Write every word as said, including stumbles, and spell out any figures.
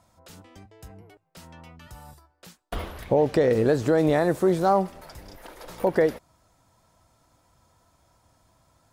Okay, let's drain the antifreeze now. Okay.